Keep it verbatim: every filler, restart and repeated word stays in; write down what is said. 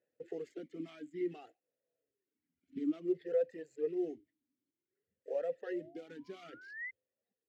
فرصة عظيمة لمغفرة الذنوب ورفع الدرجات